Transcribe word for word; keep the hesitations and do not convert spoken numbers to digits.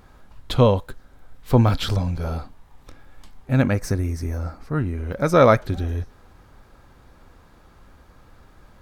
talk for much longer. And it makes it easier for you, as I like to do.